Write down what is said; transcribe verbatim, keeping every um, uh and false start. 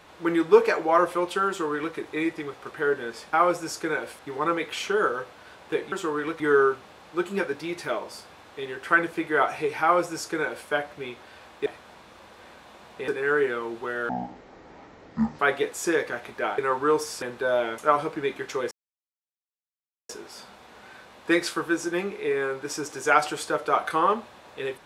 when you look at water filters, or we look at anything with preparedness, how is this going to, you want to make sure that or we look, you're looking at the details and you're trying to figure out, hey, how is this going to affect me in a scenario where if I get sick, I could die in a real, and uh, that'll help you make your choices. Thanks for visiting, and this is disaster stuff dot com. And if